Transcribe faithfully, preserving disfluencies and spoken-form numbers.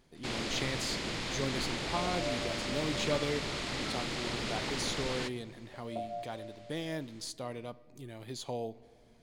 you know, Chance joined us in the pod. We got to know each other. We talked a little bit about his story and, and how he got into the band and started up, you know, his whole